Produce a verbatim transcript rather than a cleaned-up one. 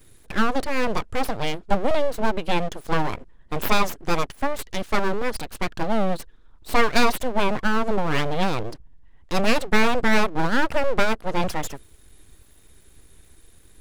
all the time that presently the winnings will begin to flow in, and says that at first a fellow must expect to lose, so as to win all the more in the end, and that by and by will all come back with interest.